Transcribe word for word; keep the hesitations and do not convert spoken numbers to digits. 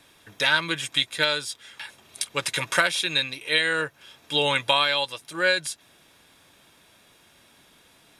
damaged because with the compression and the air blowing by all the threads,